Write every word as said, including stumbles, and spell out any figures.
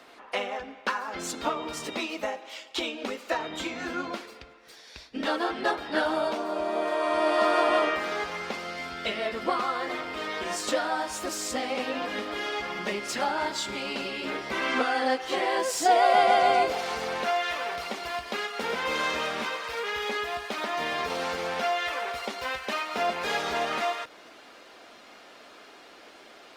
Am I supposed to be that king without you? No, no, no, no. Everyone is just the same. They touch me, but I can't say.